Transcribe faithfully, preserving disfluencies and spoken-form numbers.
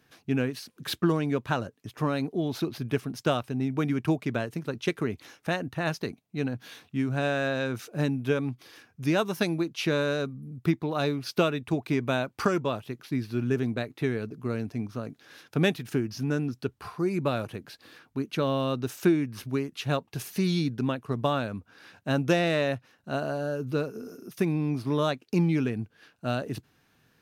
You know, it's exploring your palate. It's trying all sorts of different stuff. And when you were talking about it, things like chicory, fantastic. You know, you have, and um, the other thing which uh, people, I started talking about probiotics. These are the living bacteria that grow in things like fermented foods. And then there's the prebiotics, which are the foods which help to feed the microbiome. And there, uh, the things like inulin uh, is